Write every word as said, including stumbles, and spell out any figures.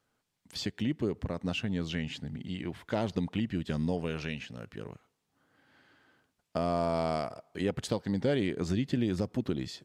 все клипы про отношения с женщинами. И в каждом клипе у тебя новая женщина, во-первых. А, я почитал комментарии, зрители запутались.